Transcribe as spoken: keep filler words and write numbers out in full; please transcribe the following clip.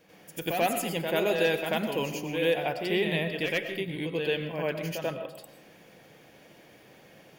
Es befand sich im Keller der Kantonsschule Athene direkt gegenüber dem heutigen Standort.